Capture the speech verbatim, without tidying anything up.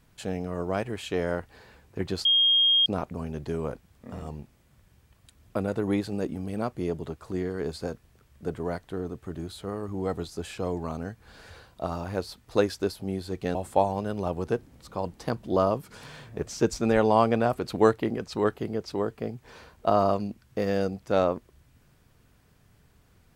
or a writer share, they're just not going to do it. Mm-hmm. um, another reason that you may not be able to clear is that the director or the producer or whoever's the showrunner uh, has placed this music and all fallen in love with it. It's called temp love. It sits in there long enough, it's working, it's working, it's working. Um, and uh,